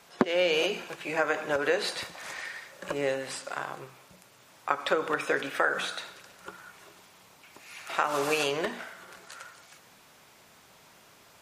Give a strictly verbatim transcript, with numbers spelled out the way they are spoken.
Today, if you haven't noticed, is um, October thirty-first, Halloween.